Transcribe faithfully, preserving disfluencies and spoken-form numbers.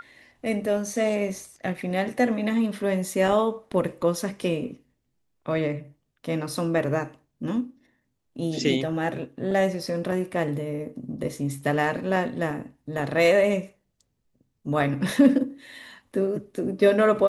Entonces, al final terminas influenciado por cosas que, oye, que no son verdad, ¿no? Y, y Sí, tomar la decisión radical de desinstalar la, la, las redes, bueno, tú, tú- yo no lo puedo